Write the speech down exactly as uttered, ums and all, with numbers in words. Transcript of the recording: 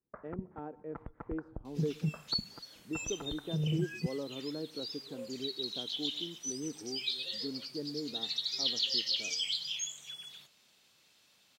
MRF पेस foundation विश्वभरिका पेस बलरहरूलाई प्रशिक्षण दिने एउटा कोचिङ क्लिनिक हो जुन चेन्नईमा अवस्थित छ।